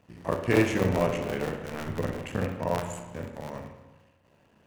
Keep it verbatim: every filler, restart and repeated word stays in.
the arpeggio modulator, and I'm going to turn it off and on.